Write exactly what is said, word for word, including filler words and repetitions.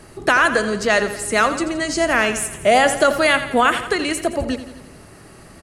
Publicada no Diário Oficial de Minas Gerais. Esta foi a quarta lista publicada